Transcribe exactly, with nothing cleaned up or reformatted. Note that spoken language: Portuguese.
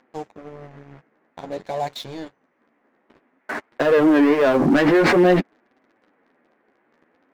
com a América Latina. Caramba, legal. Mas eu sou mais